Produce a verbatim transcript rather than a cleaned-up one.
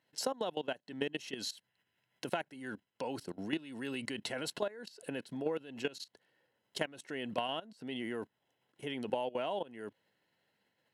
at some level that diminishes the fact that you're both really, really good tennis players, and it's more than just chemistry and bonds. I mean, you're hitting the ball well, and you're